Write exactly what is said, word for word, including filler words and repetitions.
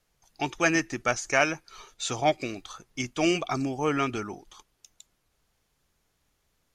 Antoinette et Pascal se rencontrent et tombent amoureux l'un de l'autre.